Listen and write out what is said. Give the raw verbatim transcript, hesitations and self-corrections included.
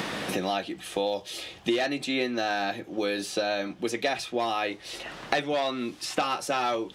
Anything like it before. The energy in there was um, was I guess why everyone starts out